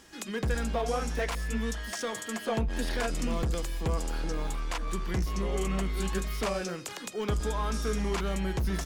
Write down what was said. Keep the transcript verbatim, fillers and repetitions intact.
Mit deinen Bauerntexten wird dich auch den Sound nicht retten. Motherfucker, du bringst nur unnötige Zeilen, ohne Pointe, nur damit sie